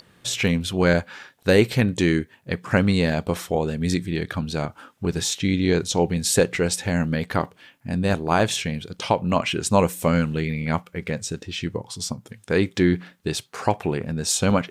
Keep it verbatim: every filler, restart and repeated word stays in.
streams where they can do a premiere before their music video comes out with a studio that's all been set, dressed, hair and makeup, and their live streams are top notch. It's not a phone leaning up against a tissue box or something. They do this properly, and there's so much